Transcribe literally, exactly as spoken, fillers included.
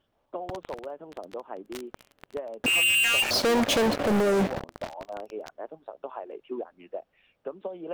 多數咧通常都係啲即係親黃黨啦嘅人咧，通常都係嚟挑釁嘅啫。咁所以咧